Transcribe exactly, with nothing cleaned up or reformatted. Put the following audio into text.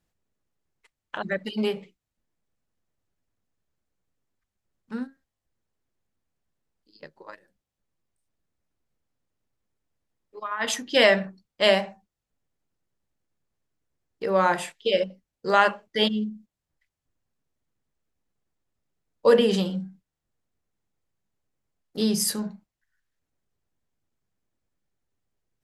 Ela vai aprender. Hum, e agora? Eu acho que é. É, eu acho que é. Lá tem origem. Isso.